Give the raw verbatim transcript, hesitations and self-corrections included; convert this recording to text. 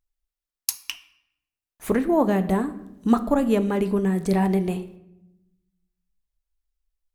Bũrũri wa Uganda makũragia marigũ na njĩra nene.